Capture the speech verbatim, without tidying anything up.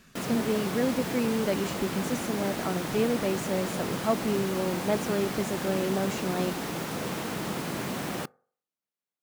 It's going to be really good for you, that you should be consistent with on a daily basis, that will help you mentally, physically, emotionally.